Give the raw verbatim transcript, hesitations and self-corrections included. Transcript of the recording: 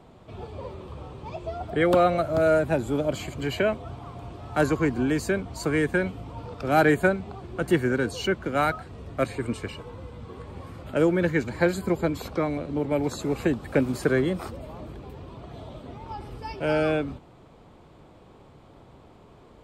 ايوا تهزو الارشيف نجاشا ازوخي دليسن صغيثن غاريثن اتيفدرات الشك غاك ارشيف نجاشا هذا هو من خيج الحاج تروح كنشكا نورمال وسي وحيد كانت مسرايين أه